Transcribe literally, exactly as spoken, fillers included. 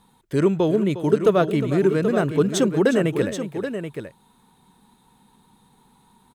திரும்பவும் நீ கொடுத்த வாக்கை மீறுவேன்னு நான் கொஞ்சம் கூட நினைக்கல.